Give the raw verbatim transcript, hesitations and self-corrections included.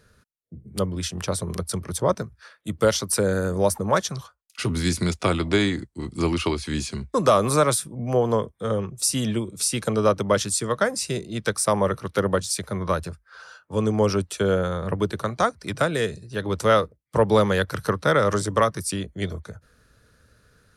найближчим часом над цим працювати. І перше, це, власне, матчинг. Щоб з вісімсот людей залишилось вісім. Ну так, ну зараз, умовно, всі, всі кандидати бачать всі вакансії, і так само рекрутери бачать всіх кандидатів. Вони можуть робити контакт, і далі, якби, твоя проблема як рекрутера розібрати ці відгуки.